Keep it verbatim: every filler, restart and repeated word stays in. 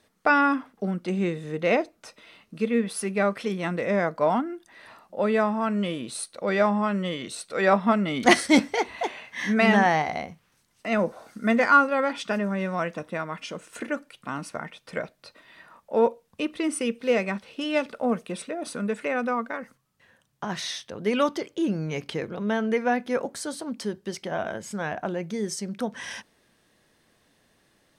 Pappa, ont i huvudet, grusiga och kliande ögon. Och jag har nyst och jag har nyst och jag har nyst. Men, Nej. Jo, men det allra värsta nu har ju varit att jag har varit så fruktansvärt trött. Och i princip legat helt orkeslös under flera dagar. Asch då, det låter inget kul. Men det verkar ju också som typiska såna här allergisymptom.